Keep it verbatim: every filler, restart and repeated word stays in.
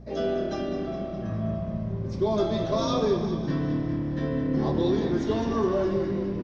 It's gonna be cloudy. I believe it's gonna rain.